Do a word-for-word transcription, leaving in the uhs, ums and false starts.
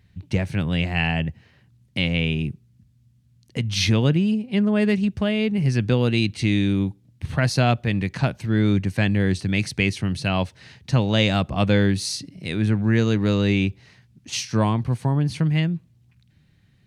definitely had a agility in the way that he played, his ability to press up and to cut through defenders, to make space for himself, to lay up others. It was a really, really strong performance from him.